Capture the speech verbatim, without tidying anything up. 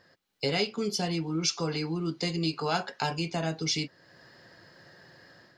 Eraikuntzari buruzko liburu teknikoak argitaratu zituen.